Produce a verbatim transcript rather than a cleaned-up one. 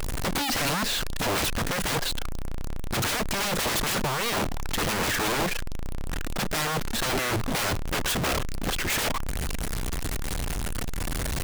These hands, for us for breakfast, and for dinner was never real to English rulers. But then, so do more books about Mister Shaw.